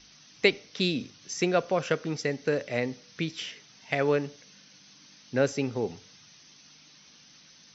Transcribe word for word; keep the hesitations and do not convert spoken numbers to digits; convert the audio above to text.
Teck Ghee, Singapore Shopping Centre, and Peacehaven Nursing Home.